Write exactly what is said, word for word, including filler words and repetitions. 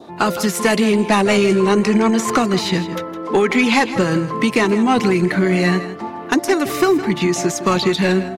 After studying ballet in London on a scholarship, Audrey Hepburn began a modeling career until a film producer spotted her.